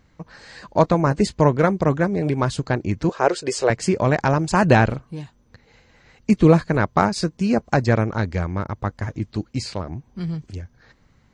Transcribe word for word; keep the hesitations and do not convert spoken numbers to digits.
otomatis program-program yang dimasukkan itu harus diseleksi oleh alam sadar. Yeah. Itulah kenapa setiap ajaran agama, apakah itu Islam, mm-hmm. ya,